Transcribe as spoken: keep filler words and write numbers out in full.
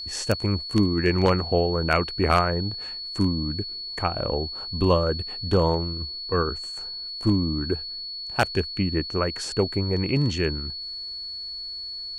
stuffing food in one hole and out behind. Food, Kyle, blood, dung, earth, food. Have to feed it like stoking an engine.